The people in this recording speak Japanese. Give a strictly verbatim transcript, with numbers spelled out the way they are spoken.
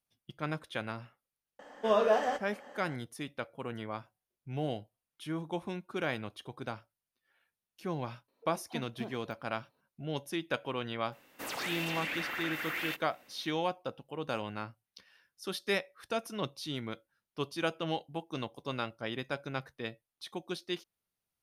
行かなくちゃな。体育館に着いた頃には、もうじゅうごふんくらいの遅刻だ。今日はバスケの授業だから、もう着いた頃には、チーム分けしている途中かし終わったところだろうな。そしてふたつのチーム、どちらとも僕のことなんか入れたくなくて、遅刻してき